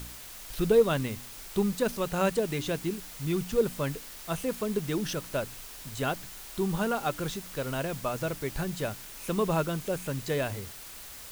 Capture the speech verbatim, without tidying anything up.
सुदैवाने, तुमच्या स्वतःच्या देशातील म्युच्युअल फंड असे फंड देऊ शकतात, ज्यात तुम्हाला आकर्षित करणाऱ्या बाजारपेठांच्या समभागांचा संचय आहे.